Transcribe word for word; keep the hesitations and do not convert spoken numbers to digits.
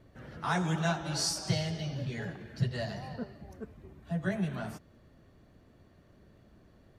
I would not be standing here today. Hey, bring me my